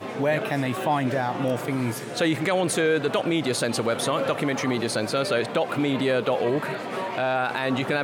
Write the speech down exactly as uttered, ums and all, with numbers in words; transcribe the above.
Where can they find out more things? So you can go onto the Doc Media Centre website, Documentary Media Centre, so it's doc media dot org, uh, and you can have